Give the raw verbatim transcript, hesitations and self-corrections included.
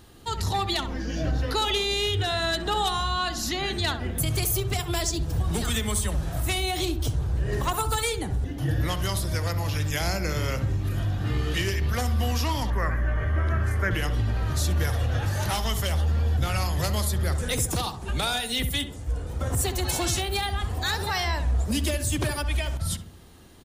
Oh, trop bien. Colline, Noah, génial. C'était super magique. Beaucoup d'émotions. Féerique. Bravo Colline. L'ambiance était vraiment géniale. Euh, et plein de bons gens, quoi. C'était bien. Super. À refaire. Non, non, vraiment super. Extra. Magnifique. C'était trop génial. Incroyable. Nickel, super, impeccable.